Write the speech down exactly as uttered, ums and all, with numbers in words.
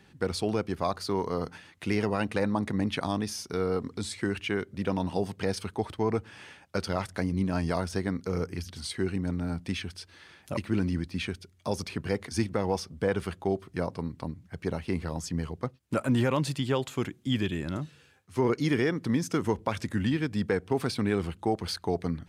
Bij de solder heb je vaak zo uh, kleren waar een klein mankementje aan is, uh, een scheurtje die dan aan halve prijs verkocht worden. Uiteraard kan je niet na een jaar zeggen, uh, er zit een scheur in mijn uh, t-shirt, ja. ik wil een nieuwe t-shirt. Als het gebrek zichtbaar was bij de verkoop, ja, dan, dan heb je daar geen garantie meer op. Hè. Ja, en die garantie die geldt voor iedereen, hè? Voor iedereen, tenminste voor particulieren die bij professionele verkopers kopen.